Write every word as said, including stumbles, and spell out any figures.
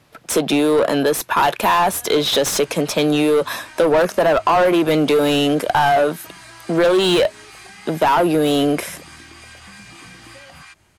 to do in this podcast is just to continue the work that I've already been doing of really valuing